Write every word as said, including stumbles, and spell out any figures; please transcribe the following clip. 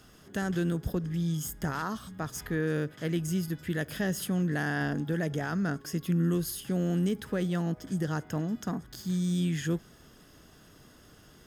C'est un de nos produits stars parce qu'elle existe depuis la création de la, de la gamme. C'est une lotion nettoyante hydratante qui, je